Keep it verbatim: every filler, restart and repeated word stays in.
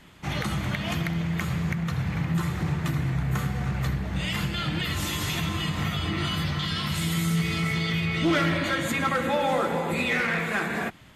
Wearing jersey number four, Ian